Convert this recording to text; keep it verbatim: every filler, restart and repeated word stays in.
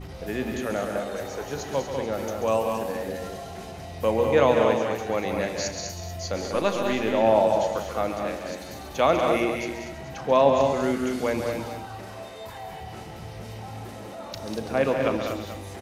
but it didn't turn out that way. So just focusing on twelve today, but we'll get all the way through twenty next Sunday. But let's read it all just for context. John eight, twelve through twenty. And the title comes